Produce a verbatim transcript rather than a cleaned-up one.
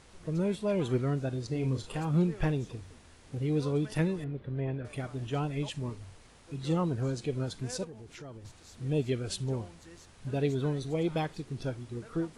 From those letters we learned that his name was Calhoun Pennington, that he was a lieutenant in the command of Captain John H. Morgan, a gentleman who has given us considerable trouble and may give us more, and that he was on his way back to Kentucky to recruit